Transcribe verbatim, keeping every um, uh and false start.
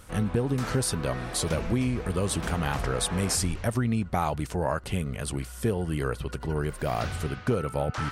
and building Christendom so that we, or those who come after us, may see every knee bow before our King as we fill the earth with the glory of God for the good of all people.